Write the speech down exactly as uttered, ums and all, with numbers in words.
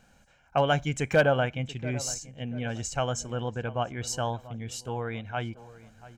I would like you to kind of like introduce and, you know, just tell us a little bit about yourself and your story and how you